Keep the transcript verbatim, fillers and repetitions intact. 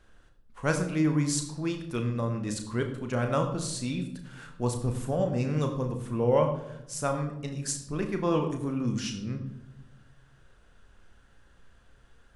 Presently re-squeaked a nondescript, which I now perceived was performing upon the floor some inexplicable evolution.